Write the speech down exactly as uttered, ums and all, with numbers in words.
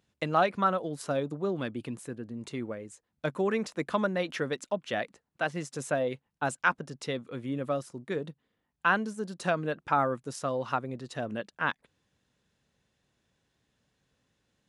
In like manner also, the will may be considered in two ways, according to the common nature of its object, that is to say, as appetitive of universal good, and as the determinate power of the soul having a determinate act.